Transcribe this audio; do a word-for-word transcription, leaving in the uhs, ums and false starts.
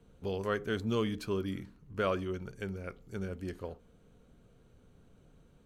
right? There's no utility value in in that in that vehicle.